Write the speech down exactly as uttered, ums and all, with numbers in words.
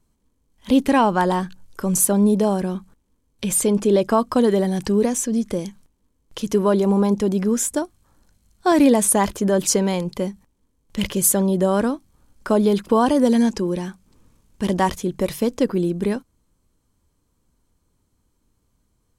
Ritrovala con sogni d'oro e senti le coccole della natura su di te. Che tu voglia un momento di gusto o rilassarti dolcemente, perché Sogni d'Oro coglie il cuore della natura per darti il perfetto equilibrio